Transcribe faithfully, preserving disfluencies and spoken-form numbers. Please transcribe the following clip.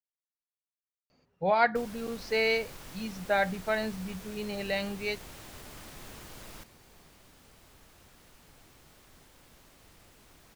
What would you say is the difference between a language?